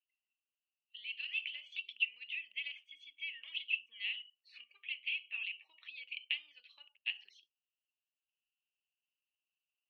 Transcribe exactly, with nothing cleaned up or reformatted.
Les données classiques du module d'élasticité longitudinale sont complétées par les propriétés anisotropes associées.